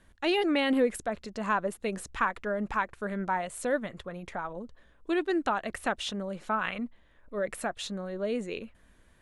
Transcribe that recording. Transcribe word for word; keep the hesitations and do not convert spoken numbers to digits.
A young man who expected to have his things packed or unpacked for him by a servant when he traveled would have been thought exceptionally fine, or exceptionally lazy.